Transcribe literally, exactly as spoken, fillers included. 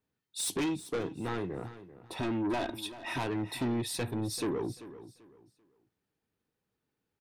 Speed spent niner, turn left heading two seven zero.